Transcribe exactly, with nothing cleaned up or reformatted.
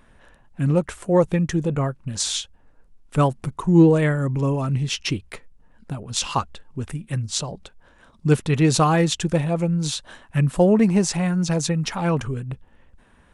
and looked forth into the darkness, felt the cool air blow on his cheek that was hot with the insult, lifted his eyes to the heavens, and folding his hands as in childhood,